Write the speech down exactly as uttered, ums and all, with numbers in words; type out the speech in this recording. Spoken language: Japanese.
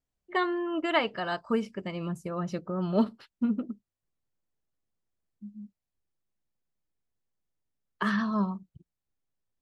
間ぐらいから恋しくなりますよ、和食はもう。ああ、